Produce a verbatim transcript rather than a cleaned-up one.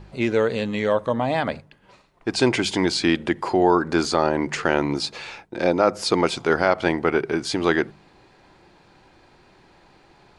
either in New York or Miami. It's interesting to see decor design trends, and not so much that they're happening, but it, it seems like it